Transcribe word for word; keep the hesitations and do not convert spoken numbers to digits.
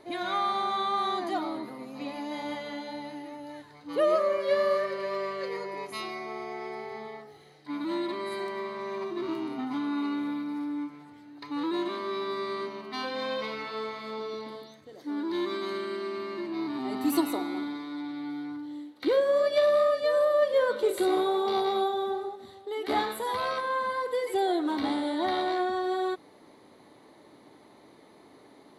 No, don't fear. You, you, you can Allez, tous ensemble. You, you, you, you qui sont les garçons des hommes ma mère.